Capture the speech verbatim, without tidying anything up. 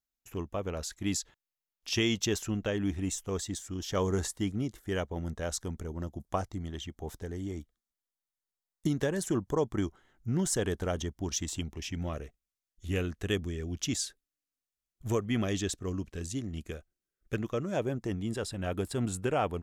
Apostolul Pavel a scris: cei ce sunt ai lui Hristos Iisus și-au răstignit firea pământească împreună cu patimile și poftele ei. Interesul propriu nu se retrage pur și simplu și moare. El trebuie ucis. Vorbim aici despre o luptă zilnică, pentru că noi avem tendința să ne agățăm zdravă